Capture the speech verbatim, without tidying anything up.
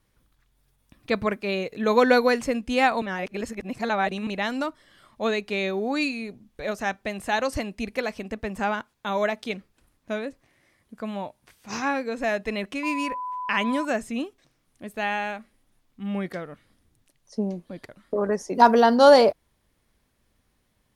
Que porque luego, luego él sentía, o de que él se deja la varín mirando, o de que, uy, o sea, pensar o sentir que la gente pensaba, ¿ahora quién? ¿Sabes? Como, fuck, o sea, tener que vivir años así, está muy cabrón. Sí, muy cabrón. Pobrecito. Hablando de